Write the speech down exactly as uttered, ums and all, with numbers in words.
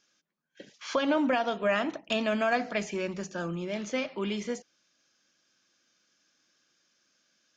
Fue nombrado Grant en honor al presidente estadounidense Ulysses S. Grant.